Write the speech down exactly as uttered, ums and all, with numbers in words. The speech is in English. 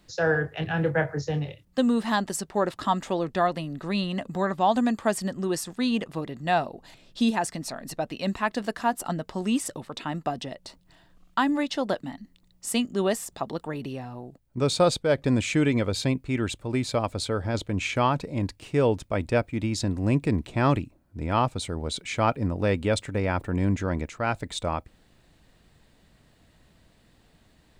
served and underrepresented. The move had the support of Comptroller Darlene Green. Board of Aldermen President Lewis Reed voted no. He has concerns about the impact of the cuts on the police overtime budget. I'm Rachel Lippman, Saint Louis Public Radio. The suspect in the shooting of a Saint Peter's police officer has been shot and killed by deputies in Lincoln County. The officer was shot in the leg yesterday afternoon during a traffic stop.